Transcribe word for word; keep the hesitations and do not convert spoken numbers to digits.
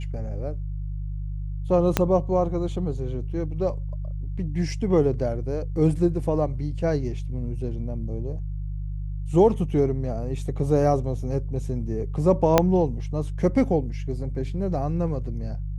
beraber. Sonra sabah bu arkadaşa mesaj atıyor. Bu da bir düştü böyle derde. Özledi falan. Bir iki ay geçti bunun üzerinden böyle. Zor tutuyorum yani işte kıza yazmasın etmesin diye. Kıza bağımlı olmuş. Nasıl köpek olmuş kızın peşinde de anlamadım ya.